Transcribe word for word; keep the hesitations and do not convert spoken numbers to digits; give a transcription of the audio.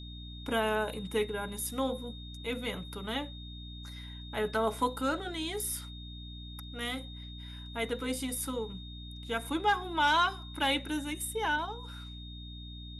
para integrar nesse novo evento, né? Aí eu tava focando nisso, né? Aí depois disso já fui me arrumar para ir presencial.